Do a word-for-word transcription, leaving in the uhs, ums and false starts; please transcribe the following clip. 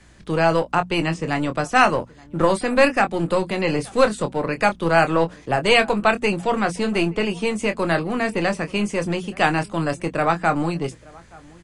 Capturado apenas el año pasado. Rosenberg apuntó que en el esfuerzo por recapturarlo, la D E A comparte información de inteligencia con algunas de las agencias mexicanas con las que trabaja muy de